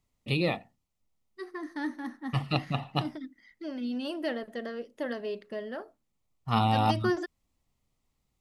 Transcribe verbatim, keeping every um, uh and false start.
ठीक है। नहीं नहीं, थोड़ा थोड़ा थोड़ा वेट कर लो। अब हाँ। देखो,